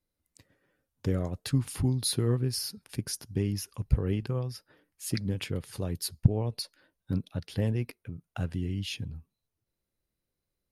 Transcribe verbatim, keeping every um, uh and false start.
There are two full-service fixed-base operators: Signature Flight Support and Atlantic Aviation.